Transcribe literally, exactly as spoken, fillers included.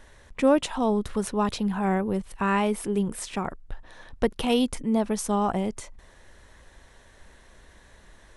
George Holt was watching her with eyes lynx sharp, but Kate never saw it.